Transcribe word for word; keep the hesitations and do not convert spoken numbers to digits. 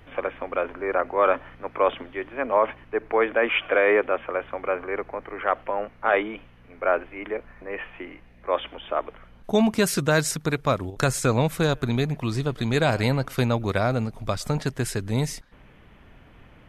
Seleção brasileira agora no próximo dia dezenove, depois da estreia da seleção brasileira contra o Japão aí em Brasília nesse próximo sábado. Como que a cidade se preparou? O Castelão foi a primeira, inclusive a primeira arena que foi inaugurada, né, com bastante antecedência.